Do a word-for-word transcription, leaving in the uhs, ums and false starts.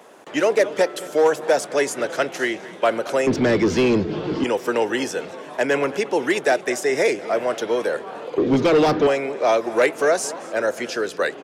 You don't get picked fourth best place in the country by Maclean's magazine, you know, for no reason. And then when people read that, they say, hey, I want to go there. We've got a lot going uh, right for us, and our future is bright.